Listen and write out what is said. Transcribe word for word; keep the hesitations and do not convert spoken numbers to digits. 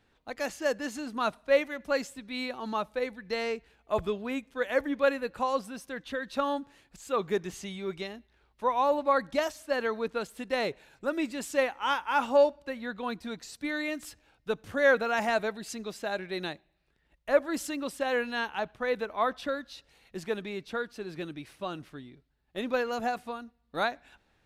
Like I said, this is my favorite place to be on my favorite day of the week. For everybody that calls this their church home, it's so good to see you again. For all of our guests that are with us today, let me just say, I, I hope that you're going to experience the prayer that I have every single Saturday night. Every single Saturday night, I pray that our church is going to be a church that is going to be fun for you. Anybody love have fun, right?